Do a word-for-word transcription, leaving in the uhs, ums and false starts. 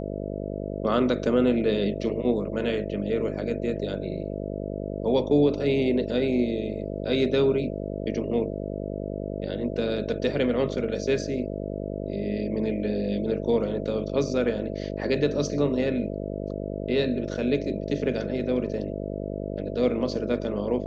وعندك كمان ال- الجمهور، منع الجماهير والحاجات ديت يعني. هو قوة أي أي أي دوري بجمهور. يعني أنت أنت بتحرم العنصر الأساسي إيه، من ال- من الكورة. يعني أنت بتهزر يعني. الحاجات ديت أصلا هي ال- هي اللي بتخليك بتفرق عن أي دوري تاني. يعني الدوري المصري ده كان معروف